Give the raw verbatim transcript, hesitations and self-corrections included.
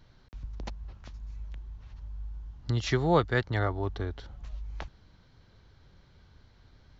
ничего опять не работает